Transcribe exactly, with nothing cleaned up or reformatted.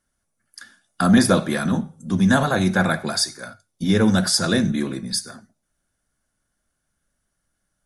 A més del piano, dominava la guitarra clàssica i era un excel·lent violinista.